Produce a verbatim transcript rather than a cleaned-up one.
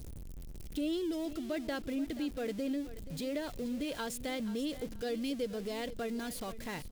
केईं लोक बड्डा प्रिंट बी पढ़दे न, जेह्‌ड़ा उं'दे आस्तै नेहे उपकरणें दे बगैर पढ़ना सौखा ऐ।